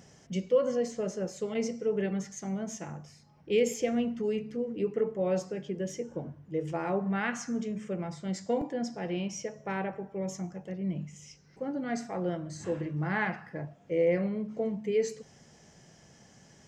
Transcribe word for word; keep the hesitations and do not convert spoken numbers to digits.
de todas as suas ações e programas que são lançados. Esse é o intuito e o propósito aqui da SECOM, levar o máximo de informações com transparência para a população catarinense. Quando nós falamos sobre marca, é um contexto